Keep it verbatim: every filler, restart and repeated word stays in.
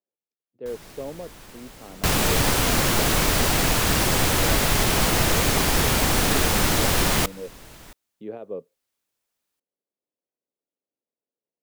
There's so much free time out there. I mean, if you have a